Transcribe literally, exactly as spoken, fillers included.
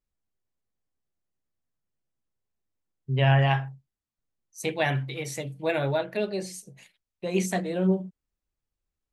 Ya, ya. Sí, pues ante- ese, bueno, igual creo que, es- de ahí salieron